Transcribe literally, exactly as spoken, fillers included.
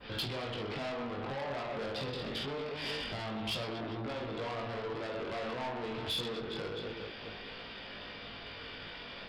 to go into a car when required after our test next week. Um, so we'll go to the dyno and have a look at that a bit later on where you can see that